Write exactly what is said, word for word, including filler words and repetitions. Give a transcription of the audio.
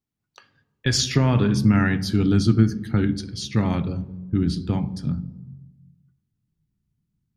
Estrada is married to Elizabeth Cote Estrada, who is a doctor.